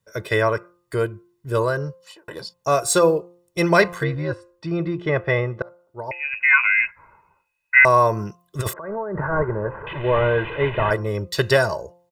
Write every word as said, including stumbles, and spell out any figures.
a chaotic good villain. I guess. Uh, so in my previous D and D campaign, that um, the final antagonist was a guy named Tadel.